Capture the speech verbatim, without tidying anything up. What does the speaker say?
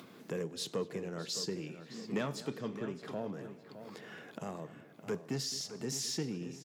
that it was spoken in our city. Now it's become pretty common. Um, but this this city